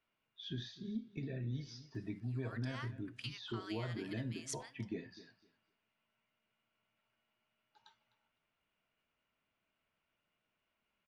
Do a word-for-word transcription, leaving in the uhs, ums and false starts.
Ceci est la liste des gouverneurs et des vice-rois de l'Inde portugaise.